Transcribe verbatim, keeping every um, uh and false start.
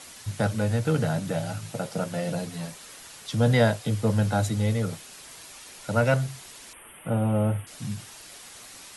Perdanya itu udah ada peraturan daerahnya. Cuman ya implementasinya ini loh. Karena kan eh,